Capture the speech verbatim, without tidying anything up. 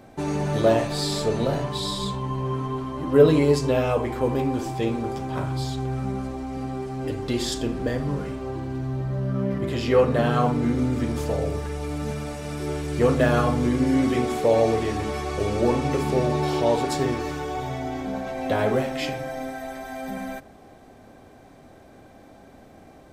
less and less. It really is now becoming a thing of the past, a distant memory, because you're now moving forward. You're now moving forward in a wonderful, positive direction.